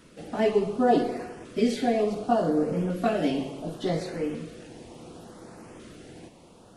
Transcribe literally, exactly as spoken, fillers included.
I will break Israel's bow in the valley of Jezreel.